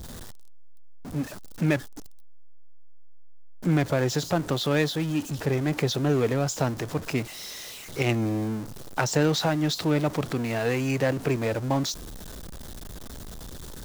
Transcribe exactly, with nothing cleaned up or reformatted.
Me, me parece espantoso eso y, y créeme que eso me duele bastante porque en, hace dos años tuve la oportunidad de ir al primer Monster